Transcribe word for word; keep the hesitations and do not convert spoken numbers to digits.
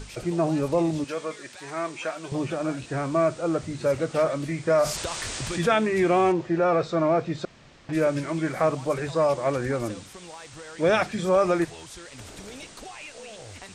لكنه يظل مجرد اتهام شأنه شأن الاتهامات التي ساقتها أمريكا بدعم إيران خلال السنوات السابقة من عمر الحرب والحصار على اليمن. ويعكس هذا